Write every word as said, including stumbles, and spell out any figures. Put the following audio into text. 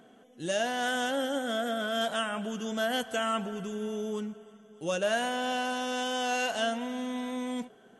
لا أعبد ما تعبدون ولا أنتم